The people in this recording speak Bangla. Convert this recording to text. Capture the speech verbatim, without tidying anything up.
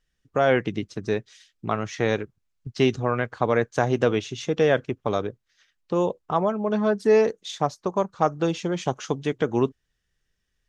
প্রায়োরিটি দিচ্ছে যে মানুষের যেই ধরনের খাবারের চাহিদা বেশি সেটাই আর কি ফলাবে। তো আমার মনে হয় যে স্বাস্থ্যকর খাদ্য হিসেবে শাকসবজি একটা গুরুত্ব